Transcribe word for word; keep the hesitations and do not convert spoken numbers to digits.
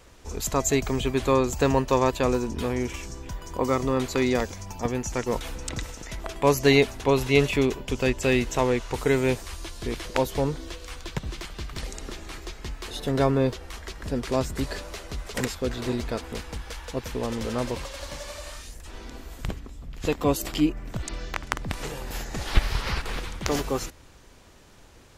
stacyjką, żeby to zdemontować, ale no już ogarnąłem co i jak, a więc tak o. Po, zdję po zdjęciu tutaj tej całej pokrywy tych osłon ściągamy ten plastik, on schodzi delikatnie, odsuwamy go na bok. Te kostki, tą kostkę